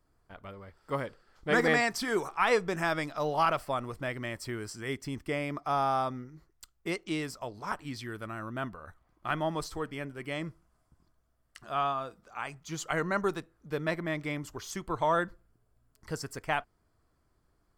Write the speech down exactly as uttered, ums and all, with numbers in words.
That, by the way. Go ahead. Mega, Mega Man, Man two. I have been having a lot of fun with Mega Man two. This is the eighteenth game. Um, it is a lot easier than I remember. I'm almost toward the end of the game. Uh, I just I remember that the Mega Man games were super hard because it's a cap.